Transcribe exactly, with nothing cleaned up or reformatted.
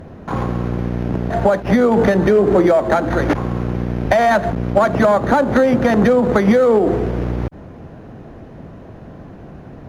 what you can do for your country. Ask what your country can do for you.